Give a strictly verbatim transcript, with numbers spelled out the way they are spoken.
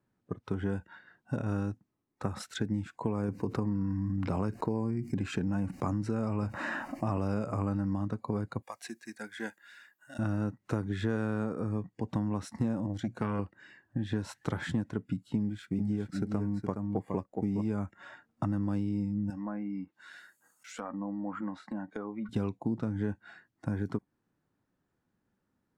protože ta střední škola je potom daleko, i když jedna je v Panze, ale, ale, ale nemá takové kapacity, takže, takže potom vlastně on říkal, že strašně trpí tím, když vidí, jak se tam jak pak tam poflakují a, a nemají, nemají žádnou možnost nějakého výdělku, takže, takže to